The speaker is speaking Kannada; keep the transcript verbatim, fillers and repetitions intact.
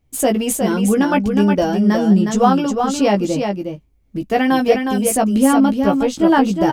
ಸರ್ವಿಸ್‌ನ ಗುಣಮಟ್ಟದಿಂದ ನಂಗ್ ನಿಜವಾಗ್ಲೂ ಖುಷಿಯಾಗಿದೆ. ವಿತರಣಾ ವ್ಯಕ್ತಿ ಸಭ್ಯ ಮತ್ ಪ್ರೊಫೆಷನಲ್ ಆಗಿದ್ದ.